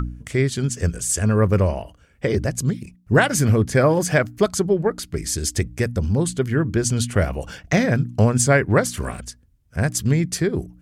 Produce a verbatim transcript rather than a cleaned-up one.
Occasions in the center of it all. Hey, that's me. Radisson Hotels have flexible workspaces to get the most of your business travel and on-site restaurants. That's me too.